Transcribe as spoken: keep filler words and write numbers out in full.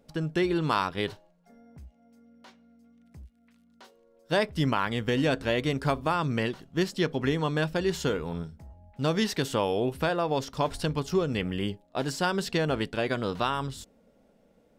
en del mareridt. Rigtig mange vælger at drikke en kop varm mælk, hvis de har problemer med at falde i søvn. Når vi skal sove, falder vores kropstemperatur nemlig, og det samme sker, når vi drikker noget varmt.